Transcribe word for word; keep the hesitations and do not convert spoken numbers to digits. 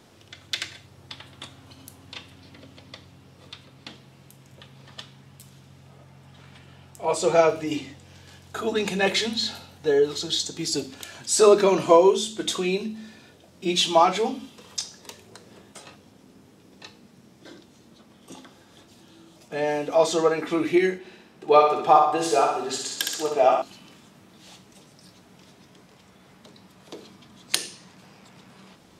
Also have the cooling connections. There looks like just a piece of silicone hose between each module. And also running through here, we'll have to pop this out, they just slip out.